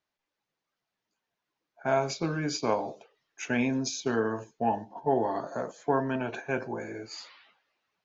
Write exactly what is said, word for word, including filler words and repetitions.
As a result, trains serve Whampoa at four-minute headways.